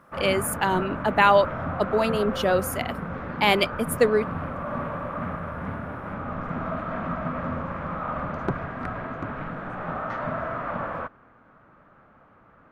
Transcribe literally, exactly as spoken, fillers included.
is um, about a boy named Joseph, and it's the root.